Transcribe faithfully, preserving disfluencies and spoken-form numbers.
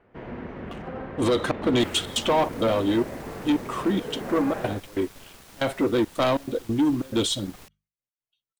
The company's stock value increased dramatically after they found a new medicine.